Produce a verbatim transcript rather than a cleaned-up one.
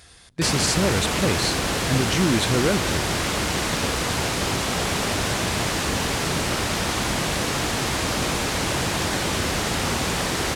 This is Sarah's place, and the Jew is her relative.